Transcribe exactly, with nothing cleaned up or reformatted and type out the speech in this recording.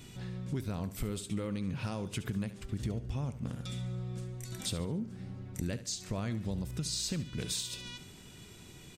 without first learning how to connect with your partner. So, let's try one of the simplest.